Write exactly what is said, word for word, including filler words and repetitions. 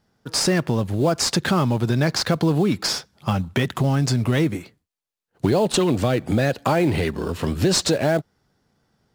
Sample of what's to come over the next couple of weeks on Bitcoins and Gravy. We also invite Matt Einhaber from Vista App.